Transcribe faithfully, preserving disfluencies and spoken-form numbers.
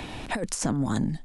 hurt someone.